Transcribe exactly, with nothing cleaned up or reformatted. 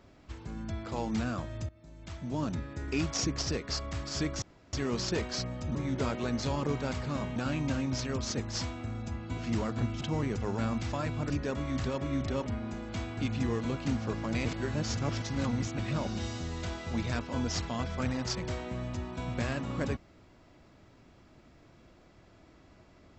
Call now. one eight six six, six zero six, m u dot lens auto dot com nine nine zero six. View our inventory of around five hundred w w w. If you are looking for financial help, we have on-the-spot financing, bad credit